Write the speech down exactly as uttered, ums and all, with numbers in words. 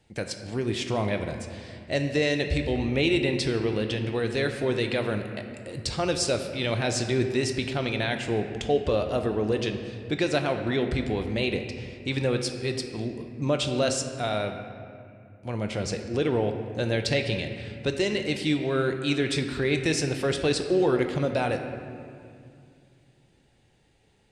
That's really strong evidence. And then people made it into a religion where therefore they govern. A ton of stuff, you know, has to do with this becoming an actual tulpa of a religion because of how real people have made it. Even though it's it's much less, uh, what am I trying to say, literal than they're taking it. But then if you were either to create this in the first place or to come about it